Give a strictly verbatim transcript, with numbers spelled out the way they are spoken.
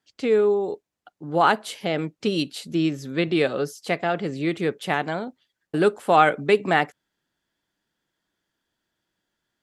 to watch him teach these videos, check out his YouTube channel. Look for Big Mac.